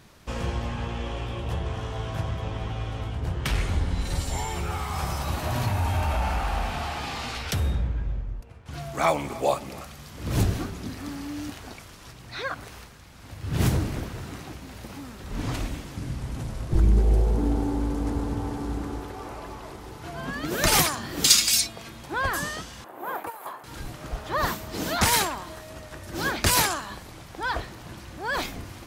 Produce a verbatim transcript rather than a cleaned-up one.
Round one.